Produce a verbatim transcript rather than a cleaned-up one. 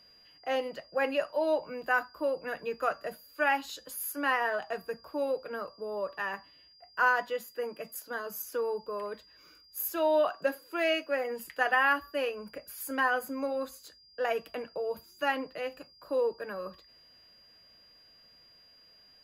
And when you open that coconut and you've got the fresh smell of the coconut water, I just think it smells so good. So the fragrance that I think smells most like an authentic coconut